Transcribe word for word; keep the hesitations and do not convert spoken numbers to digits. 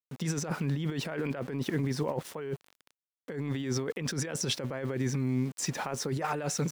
diese Sachen liebe ich halt und da bin ich irgendwie so auch voll irgendwie so enthusiastisch dabei bei diesem Zitat so, ja, lass uns